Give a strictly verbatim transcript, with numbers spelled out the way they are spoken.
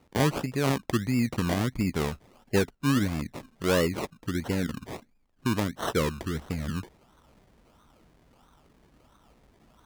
I suggest to be to my people that food eats rice for the game. Who wants sub for him?